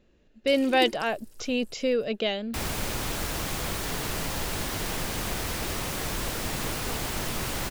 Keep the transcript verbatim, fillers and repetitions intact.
Bin red at T two again.